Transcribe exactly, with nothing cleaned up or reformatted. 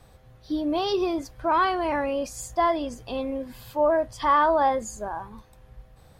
He made his primary studies in Fortaleza.